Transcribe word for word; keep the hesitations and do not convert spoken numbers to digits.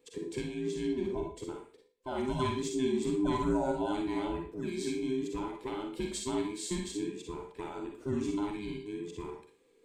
Continuously hot tonight. I'm the latest news and weather online now at breezy news dot com, Kicks ninety-six news dot com, and Cruising ninety-eight news dot com.